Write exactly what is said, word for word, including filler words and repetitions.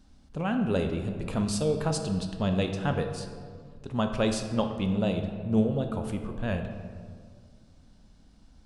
The landlady had become so accustomed to my late habits that my place had not been laid, nor my coffee prepared.